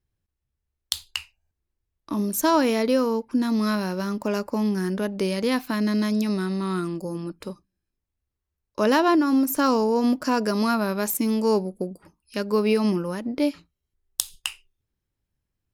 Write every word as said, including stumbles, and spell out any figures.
Omusawo yali ow'okunamu abo abankolako nga ndwadde yali afaanana nnyo maama wange omuto. Olaba n'omusawo ow'omukaaga mu abo abasinga obukugu yagobye omulwadde.